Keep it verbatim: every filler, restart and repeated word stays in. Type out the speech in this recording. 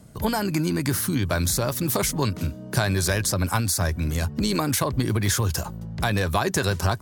unangenehme Gefühl beim Surfen verschwunden. Keine seltsamen Anzeigen mehr. Niemand schaut mir über die Schulter. Eine weitere praktische